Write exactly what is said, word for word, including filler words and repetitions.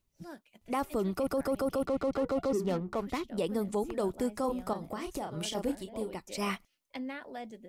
Đa phần câu câu câu câu câu câu câu câu câu câu nhận công tác giải ngân vốn đầu tư công còn quá chậm so với chỉ tiêu đặt ra.